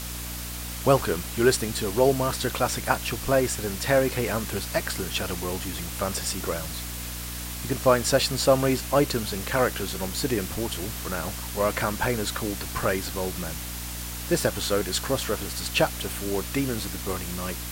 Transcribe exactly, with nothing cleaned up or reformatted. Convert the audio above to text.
Welcome, you're listening to a Rolemaster Classic actual play set in Terry K. Anther's excellent Shadow World using Fantasy Grounds. You can find session summaries, items and characters on Obsidian Portal, for now, where our campaign is called The Praise of Old Men. This episode is cross-referenced as Chapter four, Demons of the Burning Night,